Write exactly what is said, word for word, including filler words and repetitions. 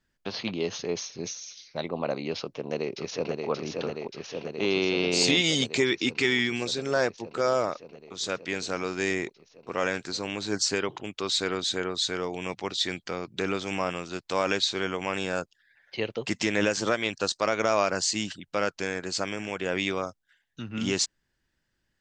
Pero sí, es, es, es algo maravilloso tener e- ese recuerdito. Eh, Sí, y que, y que vivimos en la época, o sea, piénsalo de, probablemente somos el cero punto cero cero cero uno por ciento de los humanos, de toda la historia de la humanidad, ¿cierto? que tiene las herramientas para grabar así y para tener esa memoria viva. Y Ujú. es